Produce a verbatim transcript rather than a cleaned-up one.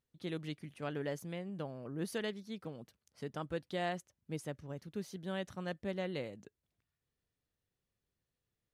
Quel objet culturel de la semaine dans Le Seul Avis qui compte. C'est un podcast, mais ça pourrait tout aussi bien être un appel à l'aide.